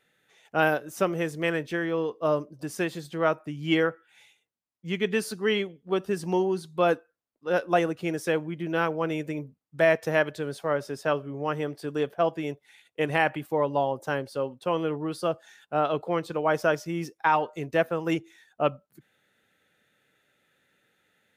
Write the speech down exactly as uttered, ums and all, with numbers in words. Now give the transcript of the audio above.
uh, some of his managerial um, decisions throughout the year. You could disagree with his moves, but like Lakina said, we do not want anything bad to happen to him as far as his health. We want him to live healthy and, and happy for a long time. So Tony La Russa, uh, according to the White Sox, he's out indefinitely. Uh,